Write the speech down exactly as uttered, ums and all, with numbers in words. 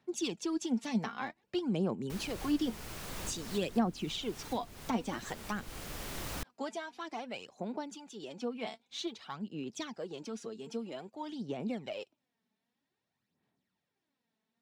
边界究竟在哪儿，并没有明确规定，企业要去试错，代价很大。国家发改委宏观经济研究院市场与价格研究所研究员郭立言认为，